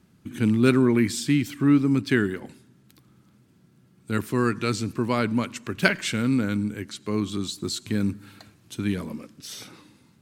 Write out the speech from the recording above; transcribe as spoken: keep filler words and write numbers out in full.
You can literally see through the material. Therefore, it doesn't provide much protection and exposes the skin to the elements.